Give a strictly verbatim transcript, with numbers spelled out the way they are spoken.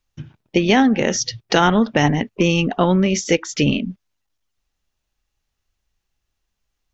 The youngest, Donald Bennett, being only sixteen.